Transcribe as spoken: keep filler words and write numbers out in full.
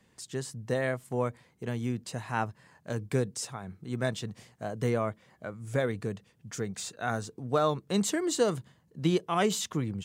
It's just there for, you know, you to have a good time. You mentioned uh, they are uh, very good drinks as well. In terms of the ice creams,